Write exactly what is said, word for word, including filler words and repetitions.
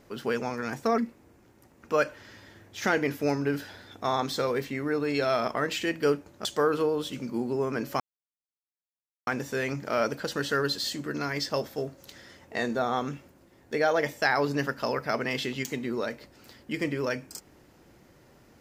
It was way longer than I thought, but just trying to be informative. Um, so if you really uh, are interested, go to Spurzels. You can Google them and find, find the thing. Uh, the customer service is super nice, helpful, and um, they got like a thousand different color combinations. You can do like, you can do like